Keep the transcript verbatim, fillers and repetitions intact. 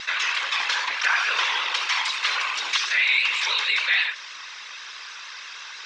Things will be better.